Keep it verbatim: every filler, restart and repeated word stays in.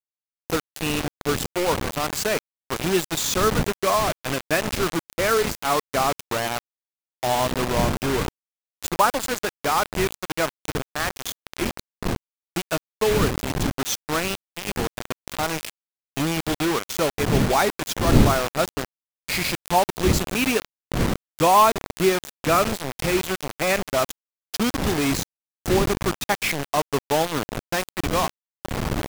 thirteen, verse four goes on to say, "For he is the servant of God, an avenger who carries out God's wrath on the wrongdoer." So the Bible says that God gives to the government, to the magistrate, the authority to restrain evil and to punish evildoers. So if a wife is struck by her husband, she should call the police immediately. God gives guns and tasers and handcuffs to the police for the protection of the vulnerable. Thanks be to God.